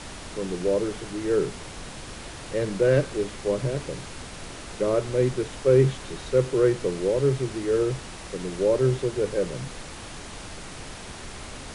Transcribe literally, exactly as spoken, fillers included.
from the waters of the earth. And that is what happened. God made the space to separate the waters of the earth from the waters of the heavens.